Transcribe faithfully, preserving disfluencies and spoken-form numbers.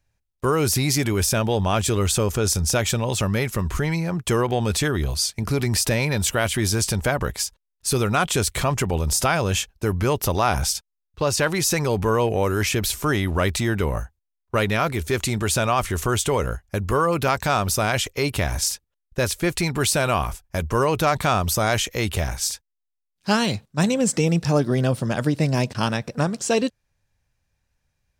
Burrow's easy-to-assemble modular sofas and sectionals are made from premium, durable materials, including stain and scratch-resistant fabrics. So they're not just comfortable and stylish, they're built to last. Plus, every single Burrow order ships free right to your door. Right now, get fifteen percent off your first order at burrow.com slash ACAST. That's fifteen percent off at burrow.com slash ACAST. Hi, my name is Danny Pellegrino from Everything Iconic, and I'm excited.